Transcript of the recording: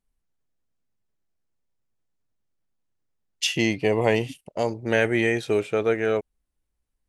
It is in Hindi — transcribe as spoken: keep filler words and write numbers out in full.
ठीक है भाई। अब मैं भी यही सोच रहा था कि अब